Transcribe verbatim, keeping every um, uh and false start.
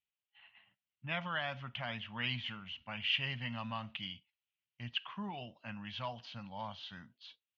Never advertise razors by shaving a monkey. It's cruel and results in lawsuits.